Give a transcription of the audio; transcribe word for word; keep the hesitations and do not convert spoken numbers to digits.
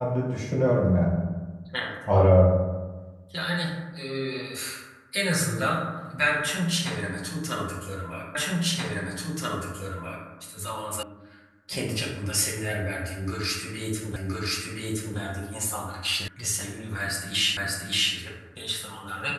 Ben de düşünüyorum yani. Evet. Ara ara. Yani e, en azından ben tüm çevreme, tüm tanıdıklarıma, tüm çevreme, tüm tanıdıklarıma işte zaman zaman kendi çapında seminer verdiğim, görüştüğüm, eğitim, görüştüğüm, eğitim verdiğim insanlar, kişiler, lise, üniversite, iş, üniversite, iş yeri, genç zamanlarda